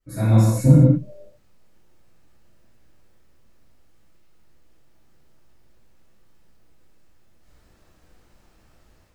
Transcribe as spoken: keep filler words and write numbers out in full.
Sen nasılsın?